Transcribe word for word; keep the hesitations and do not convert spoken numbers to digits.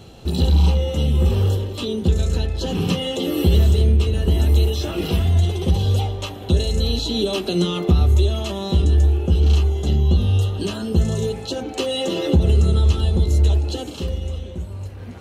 しようかなパフューム何でも言っちゃって俺の名前も使っちゃって